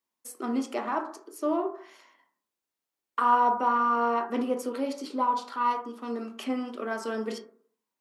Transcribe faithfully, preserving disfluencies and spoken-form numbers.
noch nicht gehabt so. Aber wenn die jetzt so richtig laut streiten von 'nem Kind oder so, dann würde ich